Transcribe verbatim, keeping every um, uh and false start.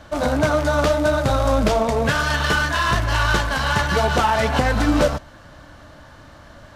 No, no, no, no, no, no. Nobody can do it.